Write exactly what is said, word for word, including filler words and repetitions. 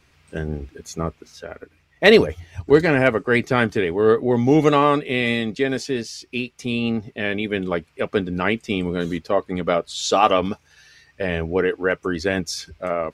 and it's not this Saturday. Anyway, we're going to have a great time today. We're we're moving on in Genesis eighteen and even like up into nineteen. We're going to be talking about Sodom and what it represents uh,